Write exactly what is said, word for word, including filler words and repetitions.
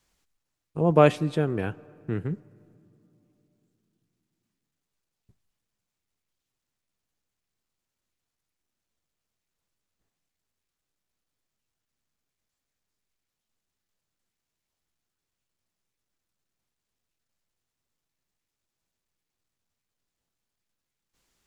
Ama başlayacağım ya. Hı hı.